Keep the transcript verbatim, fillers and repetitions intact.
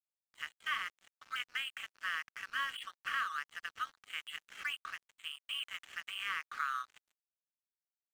Detect quit may convert commercial power to the voltage and frequency needed for the aircraft.